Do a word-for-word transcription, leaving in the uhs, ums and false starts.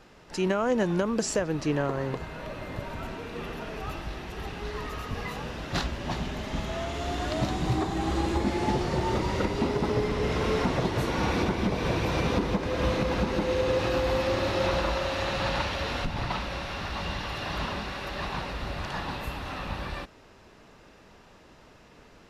fifty-nine and number seventy-nine.